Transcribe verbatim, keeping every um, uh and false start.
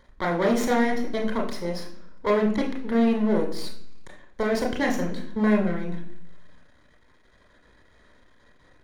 By wayside, in copses, or in thick green woods, there is a pleasant murmuring.